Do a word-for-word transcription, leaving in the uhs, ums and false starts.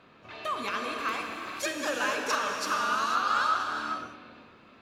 道牙擂台真的来找茬。